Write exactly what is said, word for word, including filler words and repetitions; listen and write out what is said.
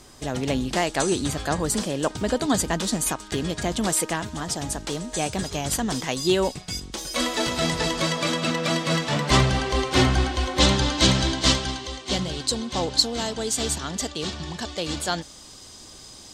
劉宇玲，而家係九月二十九號星期六，美國東岸時間早上十點，亦即係中國時間晚上十點，亦係今日嘅新聞提要。印尼中部蘇拉威西省七點五級地震。